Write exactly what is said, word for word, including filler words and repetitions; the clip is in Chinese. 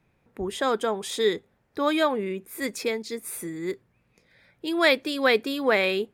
不受重视，多用于自谦之词。因为地位低微，